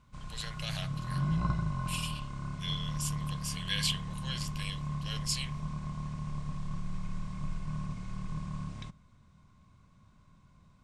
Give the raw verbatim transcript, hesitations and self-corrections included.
Aposentar rápido, né? Eu, você, não, você investe em alguma coisa? Tem algum plano assim?